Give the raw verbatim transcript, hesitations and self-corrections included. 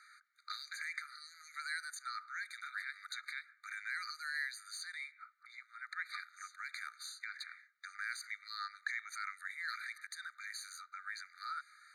I'll take a home over there that's not brick, and then the other one's okay. But in the other areas of the city, you want a brick house. A brick house. Gotcha. Don't ask me why I'm okay with that over here on Hank the Tenant basis of the reason why.